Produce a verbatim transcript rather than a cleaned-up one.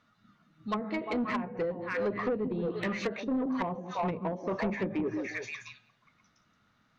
Market-impacted liquidity and frictional costs may also contribute.